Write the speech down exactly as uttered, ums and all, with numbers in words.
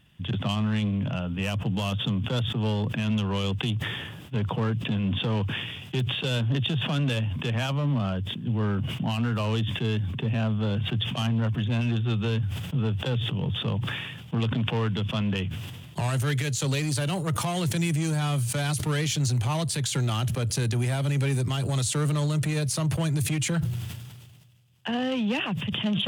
just honoring uh, the Apple Blossom Festival and the royalty, the court, and so it's uh, it's just fun to, to have them. Uh, we're honored always to to have uh, such fine representatives of the of the festival. So we're looking forward to a fun day. All right, very good. So, ladies, I don't recall if any of you have aspirations in politics or not, but uh, do we have anybody that might want to serve in Olympia at some point in the future? Uh, yeah, potentially.